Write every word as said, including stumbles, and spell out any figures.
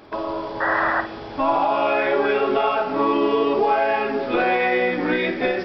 I will not move when flame wreath is